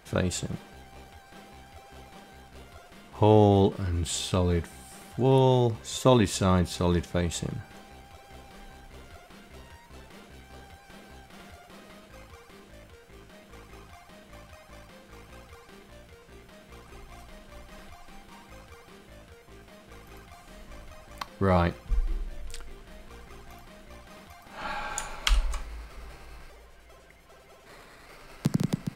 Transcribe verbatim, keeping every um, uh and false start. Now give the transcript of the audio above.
facing. Whole and solid wall, solid side, solid facing. Right.